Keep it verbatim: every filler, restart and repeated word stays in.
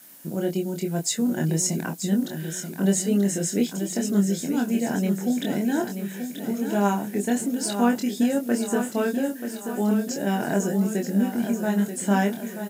oder die Motivation ein bisschen abnimmt. Und deswegen ist es wichtig, dass man sich immer wieder an den Punkt erinnert, wo du da gesessen bist heute hier bei dieser Folge und äh, also in dieser gemütlichen Weihnachtszeit